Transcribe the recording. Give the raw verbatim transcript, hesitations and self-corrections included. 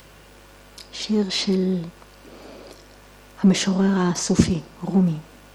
שיר של המשורר הסופי, רומי.